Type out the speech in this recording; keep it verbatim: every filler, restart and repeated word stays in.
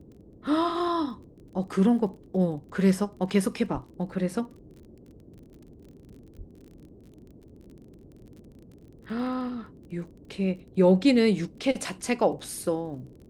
어 그런 거 어 그래서? 어 계속 해 봐. 어 그래서? 육회 여기는 육회 자체가 없어.